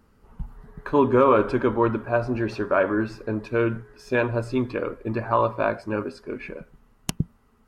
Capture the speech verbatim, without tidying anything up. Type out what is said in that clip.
"Culgoa" took aboard the passenger survivors and towed "San Jacinto" into Halifax, Nova Scotia.